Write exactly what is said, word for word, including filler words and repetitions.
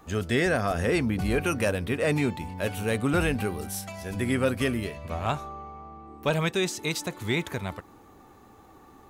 जो दे रहा है इमीडिएट और guaranteed annuity at regular intervals जिंदगी भर के लिए। वाह, पर हमें तो इस एज तक वेट करना पड़ता।